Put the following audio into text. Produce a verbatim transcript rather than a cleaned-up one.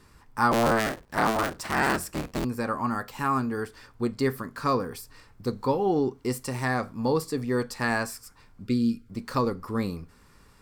our our tasks and things that are on our calendars with different colors. The goal is to have most of your tasks be the color green.